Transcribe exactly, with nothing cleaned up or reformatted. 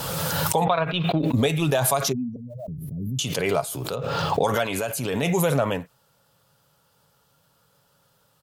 Comparativ cu mediul de afaceri în general, douăzeci și trei la sută, organizațiile neguvernamentale